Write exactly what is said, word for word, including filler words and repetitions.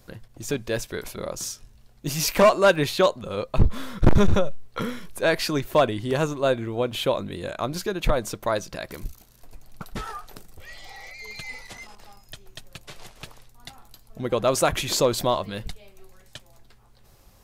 He's so desperate for us. He just can't land a shot though. It's actually funny. He hasn't landed one shot on me yet. I'm just gonna try and surprise attack him. Oh my god, that was actually so smart of me.